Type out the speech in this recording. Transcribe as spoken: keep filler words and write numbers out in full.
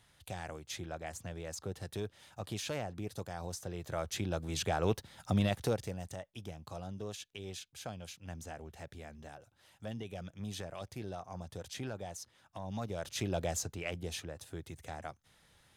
Károly csillagász nevéhez köthető, aki saját birtokához hozta létre a csillagvizsgálót, aminek története igen kalandos, és sajnos nem zárult happy enddel. Vendégem Mizser Attila, amatőr csillagász, a Magyar Csillagászati Egyesület főtitkára.